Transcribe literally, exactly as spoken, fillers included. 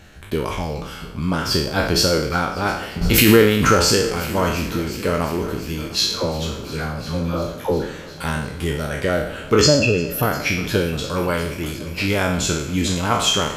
do a whole massive episode about that. If you're really interested, I advise you to go and have a look at the Strong number and give that a go. But essentially, faction returns are a way of the G M sort of using an abstract